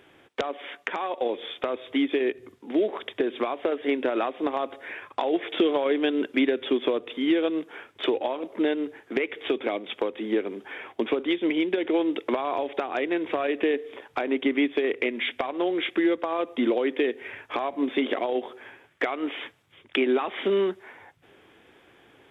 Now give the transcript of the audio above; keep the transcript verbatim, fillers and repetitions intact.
das Chaos, das diese Wucht des Wassers hinterlassen hat, aufzuräumen, wieder zu sortieren, zu ordnen, wegzutransportieren. Und vor diesem Hintergrund war auf der einen Seite eine gewisse Entspannung spürbar. Die Leute haben sich auch ganz gelassen